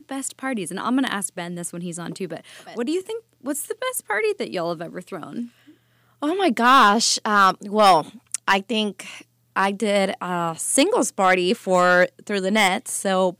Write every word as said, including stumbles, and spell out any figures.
best parties? And I'm going to ask Ben this when he's on too, but, but what do you think, what's the best party that y'all have ever thrown? Oh my gosh. Um, well, I think I did a singles party for Through the Net. So